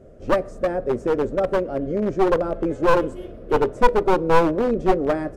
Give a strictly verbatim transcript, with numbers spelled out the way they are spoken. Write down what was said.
JECSTAT, they say there's nothing unusual about these rodents. They're the typical Norwegian rat